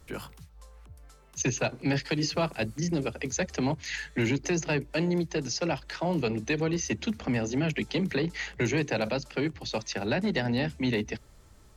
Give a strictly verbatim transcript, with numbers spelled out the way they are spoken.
C'est ça. Mercredi soir à dix-neuf heures exactement, le jeu Test Drive Unlimited Solar Crown va nous dévoiler ses toutes premières images de gameplay. Le jeu était à la base prévu pour sortir l'année dernière, mais il a été